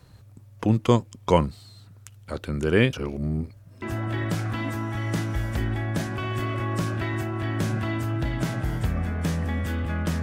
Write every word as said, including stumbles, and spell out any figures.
punto com. Atenderé según...